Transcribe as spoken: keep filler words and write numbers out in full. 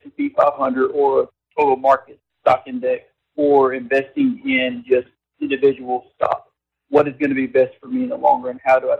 S and P five hundred or a total market stock index, or investing in just individual stocks? What is going to be best for me in the long run? How do I